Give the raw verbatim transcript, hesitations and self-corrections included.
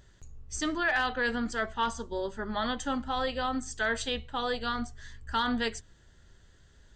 Simpler algorithms are possible for monotone polygons, star-shaped polygons, convex